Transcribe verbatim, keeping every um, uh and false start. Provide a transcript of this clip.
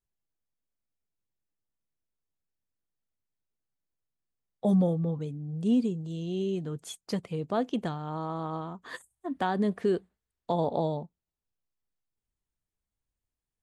어머, 어머, 웬일이니? 너 진짜 대박이다. 나는 그, 어, 어.